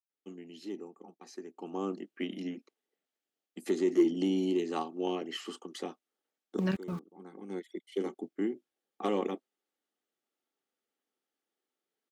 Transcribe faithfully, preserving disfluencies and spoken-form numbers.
menuisier, donc on passait des commandes et puis il, il faisait des lits, des armoires, des choses comme ça. Donc euh, D'accord. on a, on a effectué la coupure. Alors la